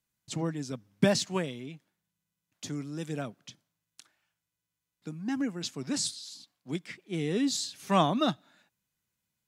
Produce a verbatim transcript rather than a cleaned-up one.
God's word is the best way to live it out. The memory verse for this week is from